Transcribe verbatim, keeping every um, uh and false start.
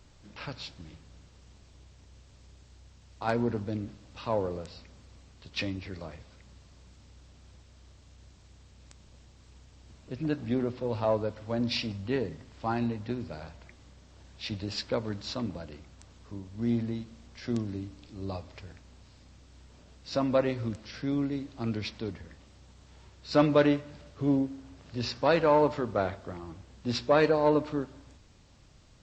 touched me, I would have been powerless to change your life. Isn't it beautiful how that when she did finally do that, she discovered somebody who really, truly loved her. Somebody who truly understood her. Somebody who, despite all of her background, despite all of her